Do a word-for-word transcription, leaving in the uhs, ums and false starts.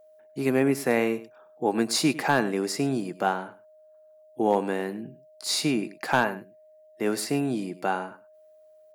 You can maybe say 我们去看流星雨吧。我们去看流星雨吧。